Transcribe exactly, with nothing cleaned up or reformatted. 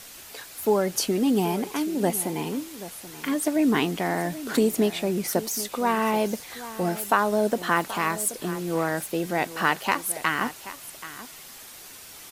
for tuning in and listening. As a reminder, please make sure you subscribe or follow the podcast in your favorite podcast app.